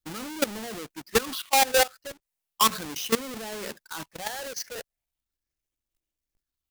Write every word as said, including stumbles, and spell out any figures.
Moandei nei de Pietersfeirjochten organisearje wy it agraryske